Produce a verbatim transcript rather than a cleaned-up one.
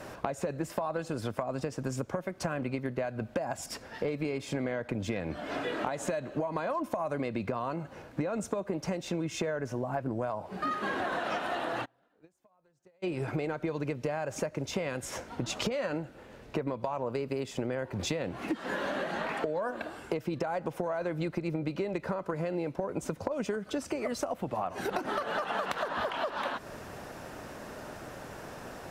I said, this Father's, it was for Father's Day, I said, this is the perfect time to give your dad the best Aviation American gin. I said, while my own father may be gone, the unspoken tension we shared is alive and well. This Father's Day, you may not be able to give Dad a second chance, but you can give him a bottle of Aviation American gin. Or, if he died before either of you could even begin to comprehend the importance of closure, just get yourself a bottle.